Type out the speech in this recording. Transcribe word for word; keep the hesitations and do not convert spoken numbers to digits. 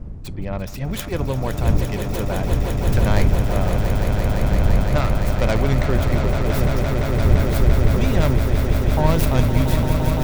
to be honest. Yeah, I wish we had a little more time to get into that tonight. Uh, not, but I would encourage people to listen. Let me um, pause on YouTube.